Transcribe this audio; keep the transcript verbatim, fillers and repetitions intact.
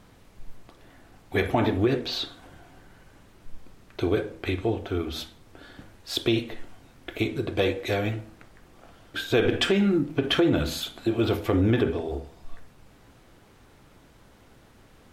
We appointed whips to whip people, to speak, to keep the debate going. So between between us, it was a formidable